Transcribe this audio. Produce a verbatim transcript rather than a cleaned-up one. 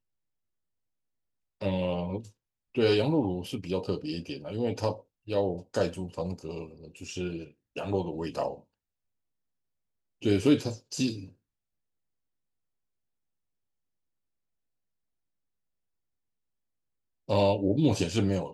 嗯，对，羊肉炉是比较特别一点的，因为它要盖住它那个就是羊肉的味道。对，所以它基呃，我目前是没有